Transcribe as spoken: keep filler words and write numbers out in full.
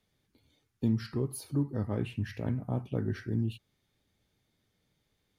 Im Sturzflug erreichen Steinadler Geschwindigkeiten